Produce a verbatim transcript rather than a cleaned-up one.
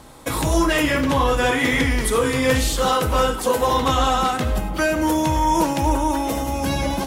خونه مادری توی عشق اول تو با من بمون.